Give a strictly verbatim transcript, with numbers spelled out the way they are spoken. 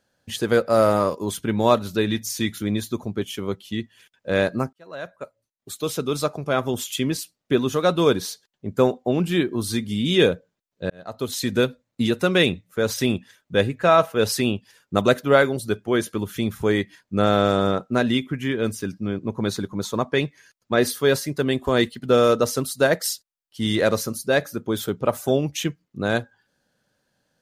A gente teve uh, os primórdios da Elite Six, o início do competitivo aqui. É, naquela época, os torcedores acompanhavam os times pelos jogadores. Então, onde o Zig ia, é, a torcida ia também. Foi assim B R K, foi assim na Black Dragons, depois, pelo fim, foi na, na Liquid. Antes, ele, no começo, ele começou na PEN. Mas foi assim também com a equipe da, da Santos Dex, que era Santos Dex, depois foi para Fonte, né?